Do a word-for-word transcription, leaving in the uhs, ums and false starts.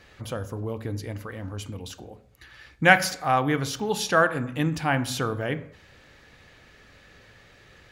I'm sorry, for Wilkins and for Amherst Middle School. Next, uh, we have a school start and end time survey.